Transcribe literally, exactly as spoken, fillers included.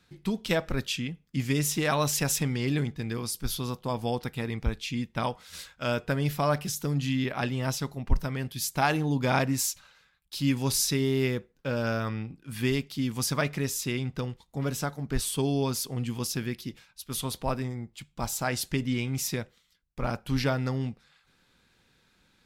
tu quer pra ti e ver se elas se assemelham, entendeu? As pessoas à tua volta querem pra ti e tal. Uh, também fala a questão de alinhar seu comportamento, estar em lugares que você uh, vê que você vai crescer, então conversar com pessoas onde você vê que as pessoas podem tipo, passar experiência pra tu já não...